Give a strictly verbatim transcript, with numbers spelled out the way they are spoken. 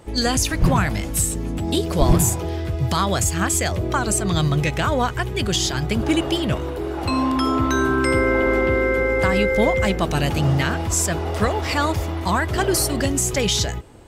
Less requirements equals bawas hassle para sa mga manggagawa at negosyanteng Pilipino. Tayo po ay paparating na sa ProHealth R Kalusugan Station.